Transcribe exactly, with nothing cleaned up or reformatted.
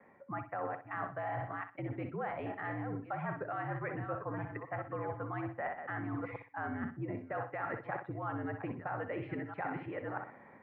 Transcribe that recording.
myself out there in a big way. And I have I have written a book on the successful author mindset, and um, you know, self-doubt is chapter one, and I think validation is chapter here.